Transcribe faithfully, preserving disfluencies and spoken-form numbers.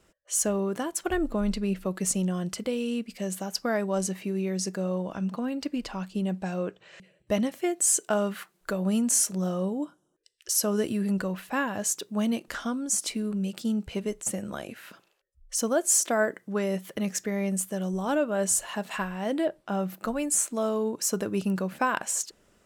So that's what I'm going to be focusing on today because that's where I was a few years ago. I'm going to be talking about benefits of going slow so that you can go fast when it comes to making pivots in life. So let's start with an experience that a lot of us have had of going slow so that we can go fast.